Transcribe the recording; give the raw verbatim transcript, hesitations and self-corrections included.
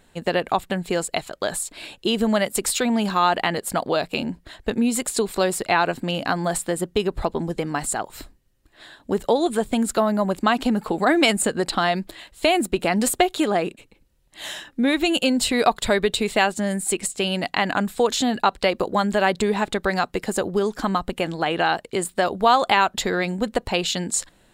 that it often feels effortless, even when it's extremely hard and it's not working. But music still flows out of me unless there's a bigger problem within myself. With all of the things going on with My Chemical Romance at the time, fans began to speculate. Moving into October two thousand sixteen, an unfortunate update, but one that I do have to bring up because it will come up again later, is that while out touring with The Patience,